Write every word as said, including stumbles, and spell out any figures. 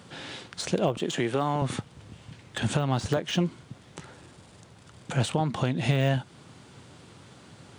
So let objects revolve, confirm my selection, press one point here,